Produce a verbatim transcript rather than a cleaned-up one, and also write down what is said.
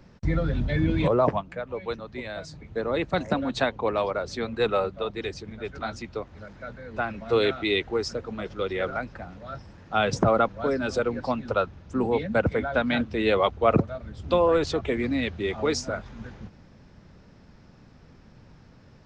Del mediodía. Hola Juan Carlos, buenos días. Pero ahí falta mucha colaboración de las dos direcciones de tránsito, tanto de Piedecuesta como de Florida Blanca. A esta hora pueden hacer un contraflujo perfectamente y evacuar todo eso que viene de Piedecuesta.